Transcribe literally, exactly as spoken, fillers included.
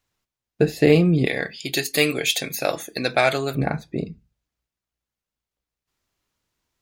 The same year he distinguished himself in the Battle of Naseby.